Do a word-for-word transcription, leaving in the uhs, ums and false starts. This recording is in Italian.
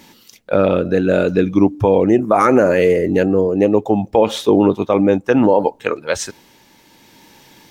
uh, del, del gruppo Nirvana, e ne hanno, ne hanno composto uno totalmente nuovo, che non deve essere